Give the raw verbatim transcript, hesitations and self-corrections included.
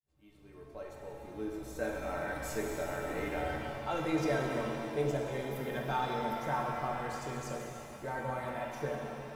Easily replaceable if you lose a seven iron, six iron, eight iron. Other things, yeah, you know, things that maybe you forget about, you know, travel covers too, so if you are going on that trip.